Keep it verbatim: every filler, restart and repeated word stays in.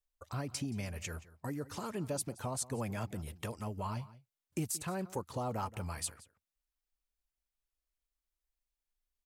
I T manager, are your cloud investment costs going up and you don't know why? It's time for Cloud Optimizer.